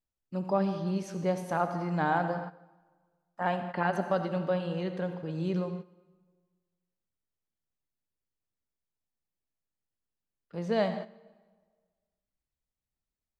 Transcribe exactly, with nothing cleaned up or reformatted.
Não corre risco de assalto, de nada. Tá em casa, pode ir no banheiro tranquilo. Pois é.